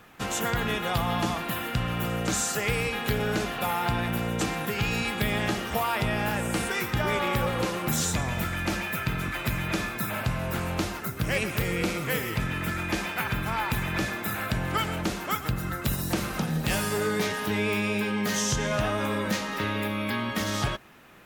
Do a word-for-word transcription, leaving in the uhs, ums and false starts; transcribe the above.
Turn it off to say goodbye to leaving quiet radio song. Hey, hey, hey. Everything you show